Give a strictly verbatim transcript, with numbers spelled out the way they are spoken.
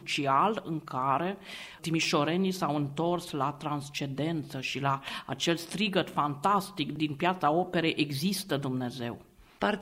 social în care timișorenii s-au întors la transcendență și la acel strigăt fantastic din Piața Operei: există Dumnezeu.